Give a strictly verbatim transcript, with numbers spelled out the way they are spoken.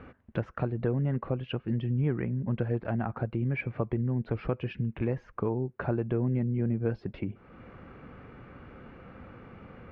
Das Caledonian College of Engineering unterhält eine akademische Verbindung zur schottischen Glasgow Caledonian University.